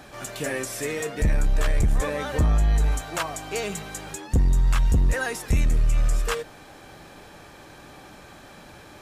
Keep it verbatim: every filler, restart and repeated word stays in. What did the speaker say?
I can't see a damn thing, fake walk. Yeah, they like Stevie.